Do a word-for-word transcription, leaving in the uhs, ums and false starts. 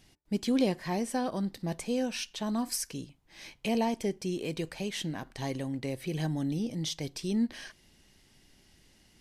mit Julia Kaiser und Mateusz Czarnowski. Er leitet die Education-Abteilung der Philharmonie in Stettin